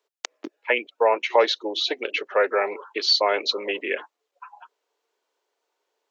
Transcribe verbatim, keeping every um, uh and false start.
Paint Branch High School's signature program is Science and Media.